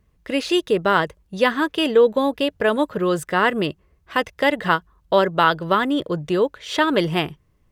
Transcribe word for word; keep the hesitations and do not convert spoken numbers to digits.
कृषि के बाद यहाँ के लोगों के प्रमुख रोज़गार में हथकरघा और बागवानी उद्योग शामिल हैं।